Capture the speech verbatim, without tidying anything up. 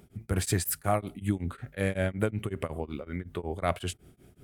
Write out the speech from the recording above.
Persists, Carl Jung. Ε, δεν το είπα εγώ δηλαδή, μην το γράψεις.